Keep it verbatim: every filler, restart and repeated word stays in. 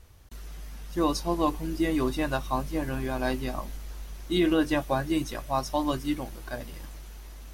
就操作空间有限的航舰人员来讲，亦乐见环境简化操作机种的概念。